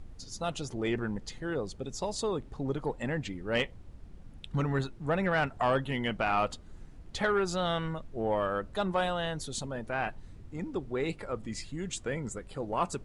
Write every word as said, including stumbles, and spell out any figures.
So it's not just labor and materials, but it's also like political energy, right? When we're running around arguing about terrorism or gun violence or something like that, in the wake of these huge things that kill lots of